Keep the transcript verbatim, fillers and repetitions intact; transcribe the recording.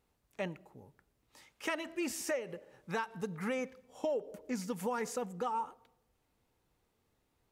End quote. Can it be said that the great hope is the voice of God?